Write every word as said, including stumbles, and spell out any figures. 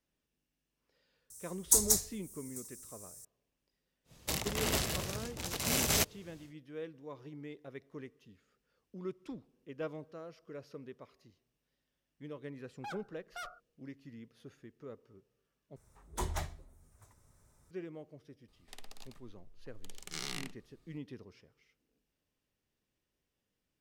Car nous sommes aussi une communauté de travail. Une communauté de travail où l'initiative individuelle doit rimer avec collectif, où le tout est davantage que la somme des parties. Une organisation complexe où l'équilibre se fait peu à peu en éléments constitutifs, composantes, services, unités de, unités de recherche.